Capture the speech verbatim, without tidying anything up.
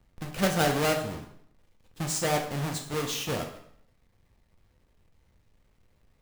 Because I love you, he said, and his voice shook.